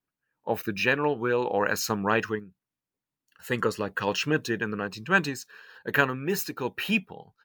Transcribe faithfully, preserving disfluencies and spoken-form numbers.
of the general will, or as some right-wing thinkers like Carl Schmitt did in the nineteen twenties, a kind of mystical people